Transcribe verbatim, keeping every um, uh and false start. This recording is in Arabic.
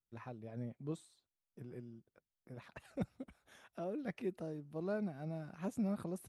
الحل يعني بص ال ال الح... اقول لك ايه؟ طيب والله انا انا حاسس ان انا خلصت